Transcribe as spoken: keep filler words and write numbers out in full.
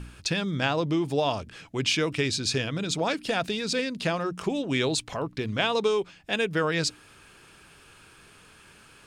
Tim Malibu vlog, which showcases him and his wife Kathy as they encounter cool wheels parked in Malibu and at various